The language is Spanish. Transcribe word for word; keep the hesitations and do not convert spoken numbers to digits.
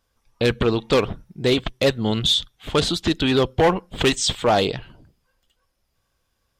El productor, Dave Edmunds, fue sustituido por Fritz Fryer.